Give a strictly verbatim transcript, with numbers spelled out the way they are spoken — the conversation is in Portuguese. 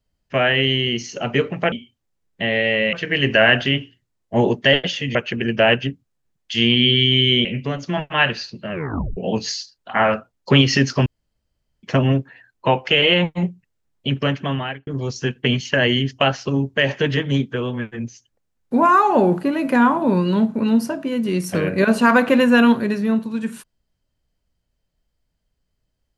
faz a biocompatibilidade, é, compatibilidade, o, o teste de compatibilidade de implantes mamários, né, os a, conhecidos como. Então, qualquer implante mamário que você pense aí passou perto de mim, pelo menos. Uau, que legal! Não, não sabia disso. É. Eu achava que eles eram, eles vinham tudo de